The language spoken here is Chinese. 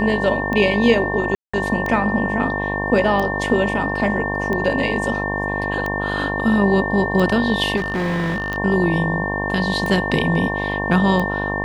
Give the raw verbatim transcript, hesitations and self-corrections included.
那种连夜我就是从帐篷上回到车上开始哭的那一种。呃，我我我倒是去过露营，但是是在北美，然后